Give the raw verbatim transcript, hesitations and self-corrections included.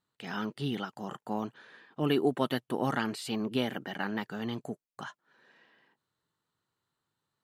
Kean kiilakorkoon oli upotettu oranssin Gerberän näköinen kukka.